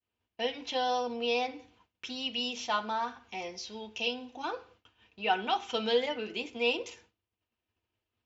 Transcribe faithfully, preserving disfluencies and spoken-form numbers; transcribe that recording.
Ng Ser Miang, P V Sharma, and Choo Keng Kwang. You are not familiar with these names?